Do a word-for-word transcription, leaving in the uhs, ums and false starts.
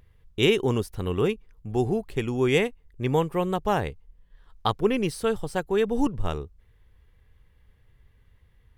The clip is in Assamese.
এই অনুষ্ঠানলৈ বহু খেলুৱৈয়ে নিমন্ত্ৰণ নাপায়। আপুনি নিশ্চয় সঁচাকৈয়ে বহুত ভাল!